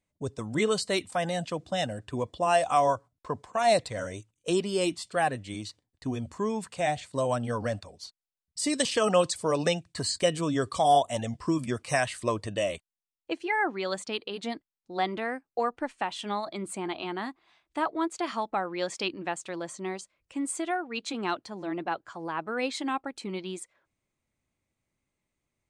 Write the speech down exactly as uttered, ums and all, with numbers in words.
with the Real Estate Financial Planner to apply our proprietary eighty-eight strategies to improve cash flow on your rentals. See the show notes for a link to schedule your call and improve your cash flow today. If you're a real estate agent, lender, or professional in Santa Ana that wants to help our real estate investor listeners, consider reaching out to learn about collaboration opportunities